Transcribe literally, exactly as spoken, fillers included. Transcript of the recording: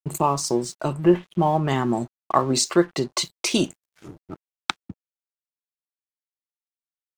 fossils of this small mammal are restricted to teeth.